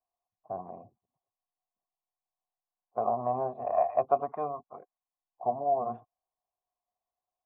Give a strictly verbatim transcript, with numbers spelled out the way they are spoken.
também. Pelo menos é, é tanto que eu, como